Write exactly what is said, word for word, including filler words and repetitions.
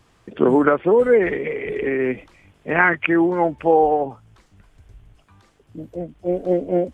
Il procuratore è anche uno un po' un, un, un,